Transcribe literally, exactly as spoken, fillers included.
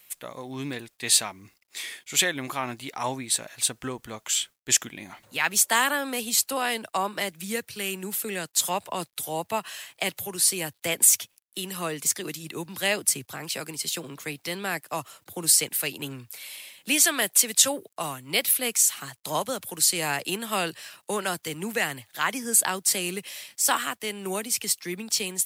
efter at udmelde det samme. Socialdemokraterne de afviser altså Blå Bloks beskyldninger. Ja, vi starter med historien om, at Viaplay nu følger trop og dropper at producere dansk indhold. Det skriver de i et åbent brev til brancheorganisationen Create Denmark og Producentforeningen. Ligesom at T V to og Netflix har droppet at producere indhold under den nuværende rettighedsaftale, så har den nordiske streamingtjeneste